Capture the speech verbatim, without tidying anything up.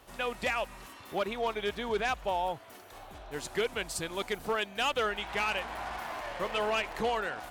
No doubt what he wanted to do with that ball. There's Goodmanson looking for another, and he got it from the right corner.